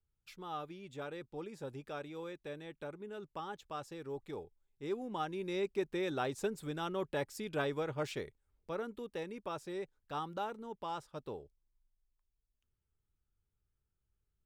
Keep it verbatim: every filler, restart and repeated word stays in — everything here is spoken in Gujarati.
માં આવી જ્યારે પોલીસ અધિકારીઓએ તેને ટર્મિનલ પાંચ પાસે રોક્યો, એવું માનીને કે તે લાયસન્સ વિનાનો ટેક્સી ડ્રાઈવર હશે, પરંતુ તેની પાસે કામદારનો પાસ હતો.